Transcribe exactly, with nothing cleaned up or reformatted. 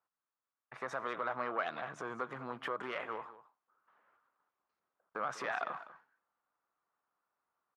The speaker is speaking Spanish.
Es que esa película es muy buena. Siento que es mucho riesgo. Demasiado.